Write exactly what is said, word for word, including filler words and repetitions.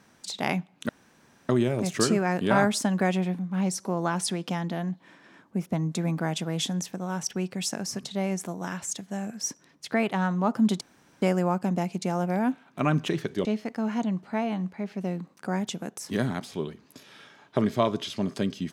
today. Oh, yeah, that's true. Two, uh, yeah. Our son graduated from high school last weekend, and we've been doing graduations for the last week or so. So today is the last of those. It's great. Um, welcome to Daily Walk. I'm Becky De Oliveira. And I'm Japhet De Oliveira. Japhet, go ahead and pray and pray for the graduates. Yeah, absolutely. Heavenly Father, just want to thank you